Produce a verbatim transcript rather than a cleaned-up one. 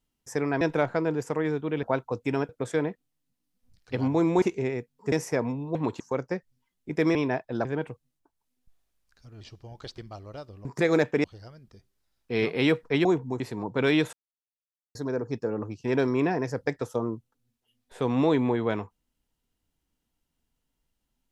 ser una mina trabajando en el desarrollo de túneles, cual continuamente explosiones, claro. Es muy, muy, eh, tendencia muy, muy fuerte, y termina en la de metro. Claro, y supongo que estén valorados. Entrega una experiencia. Lógicamente. Eh, ¿no? Ellos, ellos muy, muchísimo, pero ellos son metalurgistas, pero los ingenieros en mina en ese aspecto son, son muy, muy buenos.